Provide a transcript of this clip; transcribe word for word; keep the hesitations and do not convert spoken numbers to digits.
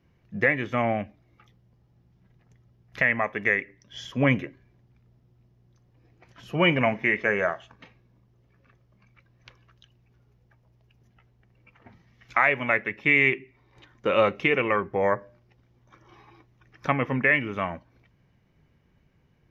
Danger Zone came out the gate swinging. Swinging on Kid Chaos. I even like the kid, the uh, Kid Alert bar coming from Danger Zone.